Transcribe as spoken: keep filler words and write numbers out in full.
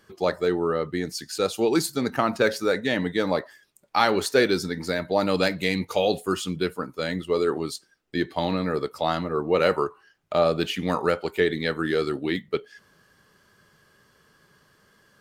looked like they were uh, being successful, at least within the context of that game. Again, like Iowa State as an example, I know that game called for some different things, whether it was the opponent or the climate or whatever, uh, that you weren't replicating every other week. But